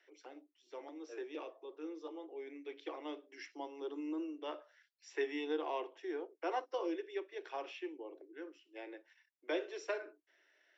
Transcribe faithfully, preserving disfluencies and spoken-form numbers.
Sen zamanla evet. seviye atladığın zaman oyundaki ana düşmanlarının da seviyeleri artıyor. Ben hatta öyle bir yapıya karşıyım bu arada, biliyor musun? Yani bence sen